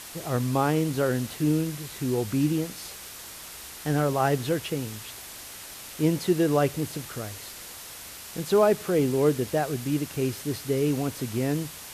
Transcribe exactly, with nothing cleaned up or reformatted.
our minds are in tuned to obedience, and our lives are changed into the likeness of Christ. And so I pray, Lord, that that would be the case this day once again.